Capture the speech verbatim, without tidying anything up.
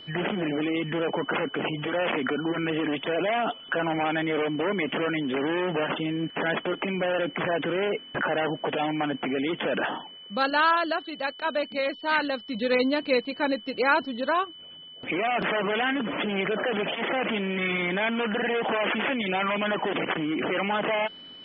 Dufi bilbilee dura kokka akkasii jira seegaluu wanna jedhu jechaadha. Kanumaan yeroo amboo meetroon hin jiru baasiin tiraanspoortiin baay'ee rakkisaa ture karaa kukkutaman manatti galee jechaadha. Balaa lafti dhaqqabe keessaa lafti jireenya keetii kan itti dhiyaatu jira? Yaa sabalaan itti dhaqqabe keessaatiin naannoo dirree kuwaasii suni naannoo mana kootiitti firmaataa